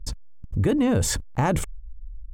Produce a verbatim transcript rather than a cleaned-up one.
Good news. Ad